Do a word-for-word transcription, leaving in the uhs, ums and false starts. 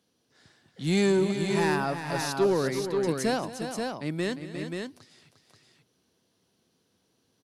You, you have, have a story, story to tell. To tell. Amen? Amen? Amen?